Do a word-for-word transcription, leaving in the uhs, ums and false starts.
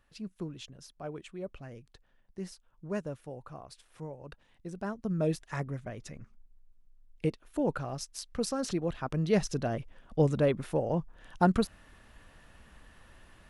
foolishness by which we are plagued, this weather forecast fraud is about the most aggravating. It forecasts precisely what happened yesterday, or the day before, and pre-